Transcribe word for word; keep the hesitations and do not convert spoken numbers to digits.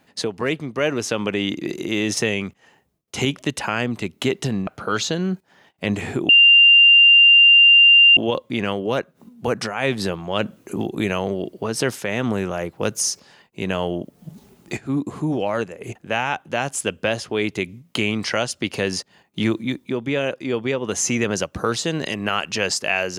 So breaking bread with somebody is saying, take the time to get to know a person and who, what, you know, what, what drives them, what, you know, what's their family like? What's, you know, who, who are they? That, that's the best way to gain trust, because you, you, you'll be, you'll be able to see them as a person and not just as